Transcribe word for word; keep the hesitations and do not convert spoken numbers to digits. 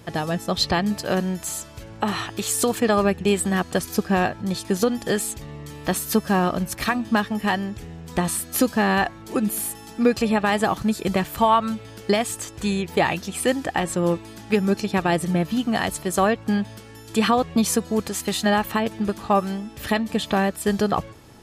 damals noch stand und ach, ich so viel darüber gelesen habe, dass Zucker nicht gesund ist, dass Zucker uns krank machen kann, dass Zucker uns möglicherweise auch nicht in der Form lässt, die wir eigentlich sind, also wir möglicherweise mehr wiegen, als wir sollten, die Haut nicht so gut ist, wir schneller Falten bekommen, fremdgesteuert sind und ob